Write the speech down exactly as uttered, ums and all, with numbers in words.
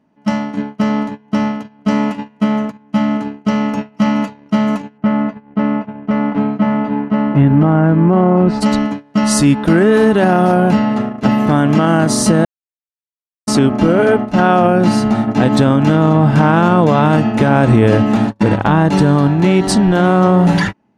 In my most secret hour, I find myself superpowers. I don't know how I got here, but I don't need to know.